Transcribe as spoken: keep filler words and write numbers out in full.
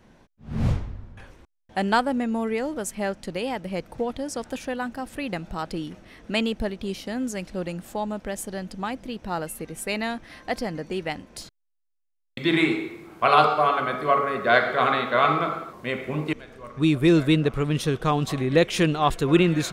Another memorial was held today at the headquarters of the Sri Lanka Freedom Party. Many politicians, including former President Maithripala Sirisena, attended the event. We will win the provincial council election after winning this